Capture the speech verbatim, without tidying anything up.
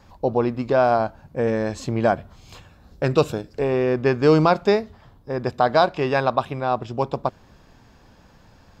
o políticas eh, similares. Entonces, eh, desde hoy martes, eh, destacar que ya en la página presupuestos